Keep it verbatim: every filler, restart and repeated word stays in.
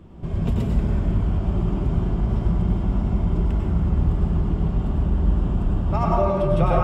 Not going to die.